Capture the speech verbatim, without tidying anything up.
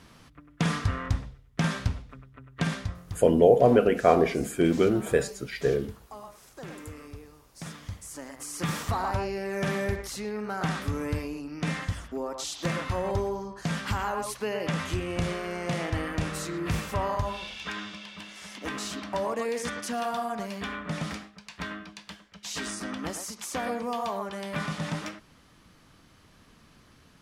Von nordamerikanischen Vögeln festzustellen.